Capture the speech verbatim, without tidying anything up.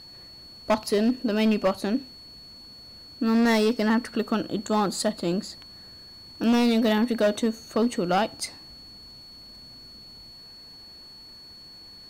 button, the menu button, and on there you're going to have to click on advanced settings, and then you're going to have to go to photo light,